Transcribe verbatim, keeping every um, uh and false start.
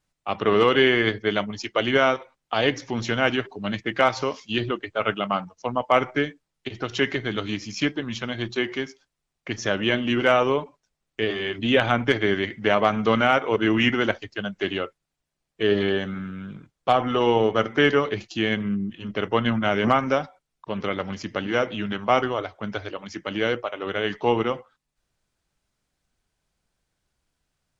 a proveedores de la municipalidad, a exfuncionarios, como en este caso, y es lo que está reclamando. Forma parte estos cheques de los diecisiete millones de cheques que se habían librado eh, días antes de, de, de abandonar o de huir de la gestión anterior. Eh, Pablo Bertero es quien interpone una demanda contra la municipalidad y un embargo a las cuentas de la municipalidad para lograr el cobro